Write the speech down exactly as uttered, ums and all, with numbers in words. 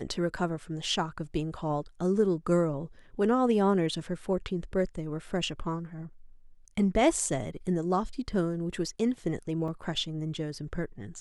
to recover from the shock of being called a little girl when all the honors of her fourteenth birthday were fresh upon her. And Bess said, in the lofty tone which was infinitely more crushing than Jo's impertinence,